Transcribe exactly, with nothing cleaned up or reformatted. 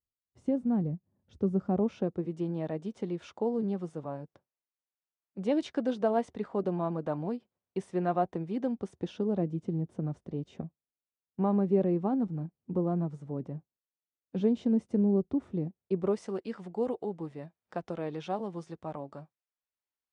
Все знали, что за хорошее поведение родителей в школу не вызывают. Девочка дождалась прихода мамы домой и с виноватым видом поспешила родительнице навстречу. Мама Вера Ивановна была на взводе. Женщина стянула туфли и бросила их в гору обуви, которая лежала возле порога.